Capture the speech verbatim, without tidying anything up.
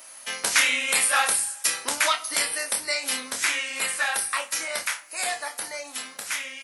Jesus. What is his name? Jesus. I can't hear that name.